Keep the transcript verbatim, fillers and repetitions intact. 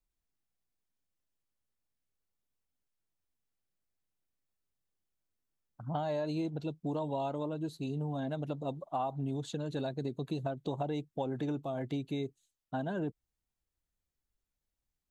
हाँ यार, ये मतलब पूरा वार वाला जो सीन हुआ है ना, मतलब अब आप न्यूज चैनल चला के देखो कि हर तो हर एक पॉलिटिकल पार्टी के, है ना,